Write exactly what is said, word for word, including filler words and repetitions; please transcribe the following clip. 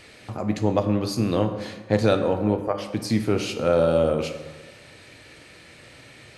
Abitur machen müssen, ne? Hätte dann auch nur fachspezifisch äh,